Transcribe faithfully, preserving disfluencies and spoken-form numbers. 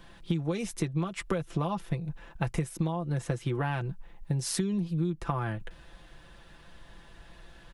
He wasted much breath laughing at his smartness as he ran, and soon he grew tired.